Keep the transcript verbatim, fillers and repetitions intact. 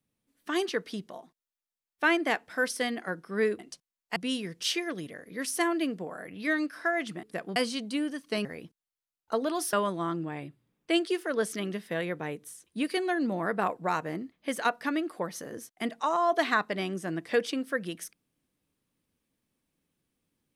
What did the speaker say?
Find your people. Find that person or group and be your cheerleader, your sounding board, your encouragement that will, as you do the thing, a little so a long way. Thank you for listening to Failure Bites. You can learn more about Robin, his upcoming courses, and all the happenings on the Coaching for Geeks